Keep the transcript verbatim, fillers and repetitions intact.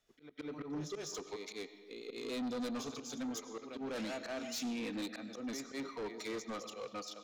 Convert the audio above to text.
¿Por qué le pregunto esto? Porque eh, en donde nosotros tenemos cobertura en el Carchi, en el Cantón Espejo, que es nuestro, nuestra